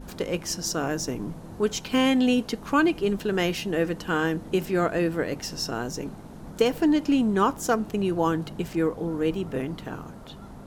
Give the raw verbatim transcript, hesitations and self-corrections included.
after exercising, which can lead to chronic inflammation over time if you're over-exercising. Definitely not something you want if you're already burnt out.